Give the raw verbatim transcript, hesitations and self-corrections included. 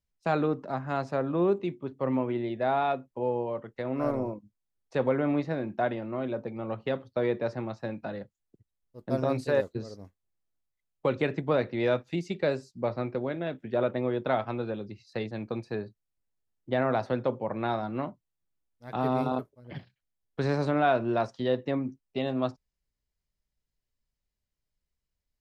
Salud, ajá, salud y pues por movilidad, porque Claro, uno se vuelve muy sedentario, ¿no? Y la tecnología pues todavía te hace más sedentario. totalmente de Entonces, acuerdo. cualquier tipo de actividad física es bastante buena y pues ya la tengo yo trabajando desde los dieciséis, entonces ya no la suelto por nada, ¿no? Ah, qué bien, qué Ah, padre. pues esas son las, las que ya tien- tienen más